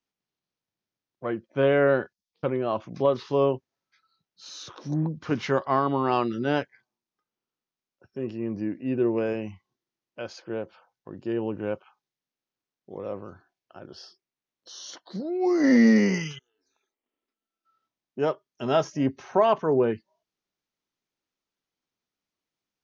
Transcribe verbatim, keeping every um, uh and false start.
right there, cutting off blood flow. Put your arm around the neck. I think you can do either way, S grip or gable grip, whatever. I just squeeze. Yep, and that's the proper way.